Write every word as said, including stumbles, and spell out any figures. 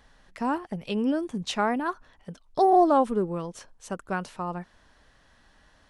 America and England and China and all over the world, said grandfather.